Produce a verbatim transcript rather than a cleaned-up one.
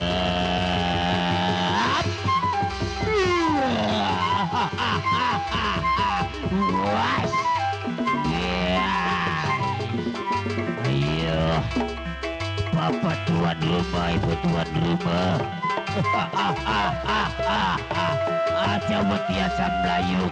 Bapak tuan rumah, ibu tuan rumah. Aja metiasa Melayu.